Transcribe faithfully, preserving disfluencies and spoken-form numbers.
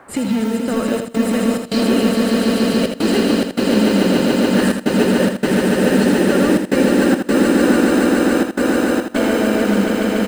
Sim, Hamilton, eu confesso que